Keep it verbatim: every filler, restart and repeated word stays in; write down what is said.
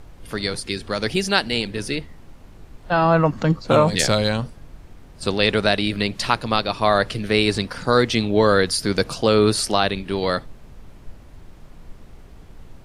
for Yosuke's brother. He's not named, is he? No, I don't think so. I don't think yeah. so, yeah. So later that evening, Takamagahara conveys encouraging words through the closed sliding door.